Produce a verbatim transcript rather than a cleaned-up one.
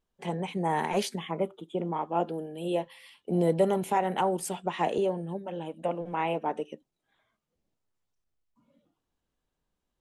إن إحنا عِشنا حاجات كتير مع بعض، وإن هي إن ده أنا فعلًا أول صُحبة حقيقية، وإن هُم اللي هيفضلوا معايا بعد كده.